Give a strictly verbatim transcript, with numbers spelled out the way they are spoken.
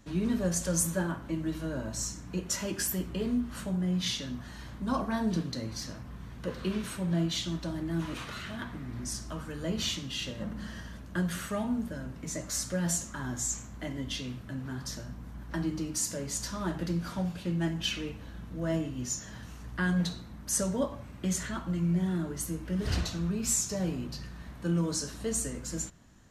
The universe does that in reverse. It takes the information, not random data, but informational dynamic patterns of relationship, and from them is expressed as energy and matter, and indeed space-time, but in complementary ways. And so what is happening now is the ability to restate the laws of physics as